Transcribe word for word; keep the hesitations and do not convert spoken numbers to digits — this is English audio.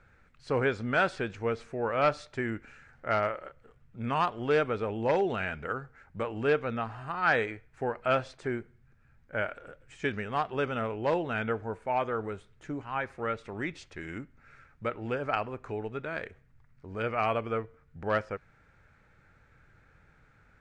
So his message was for us to uh, not live as a lowlander, but live in the high, for us to, uh, excuse me, not live in a lowlander where Father was too high for us to reach to, but live out of the cool of the day, live out of the breath of